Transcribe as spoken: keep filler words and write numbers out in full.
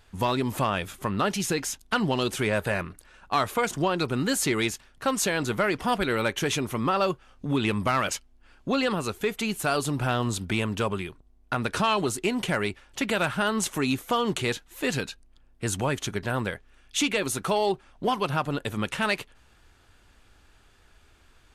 Volume five from ninety-six and one oh three F M. Our first wind-up in this series concerns a very popular electrician from Mallow, William Barrett. William has a fifty thousand pounds B M W, and the car was in Kerry to get a hands-free phone kit fitted. His wife took it down there. She gave us a call. What would happen if a mechanic